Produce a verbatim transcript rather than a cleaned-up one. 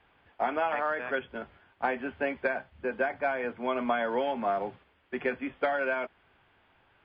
I'm not a Hare Krishna. I just think that, that that guy is one of my role models because he started out